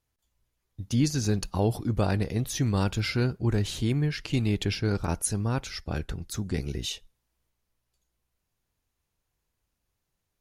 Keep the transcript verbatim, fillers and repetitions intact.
Diese sind auch über eine enzymatische oder chemisch-kinetische Racemat-Spaltung zugänglich.